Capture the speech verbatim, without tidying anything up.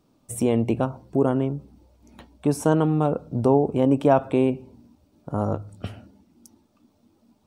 S C N T का पूरा name. Question number दो यानी कि आपके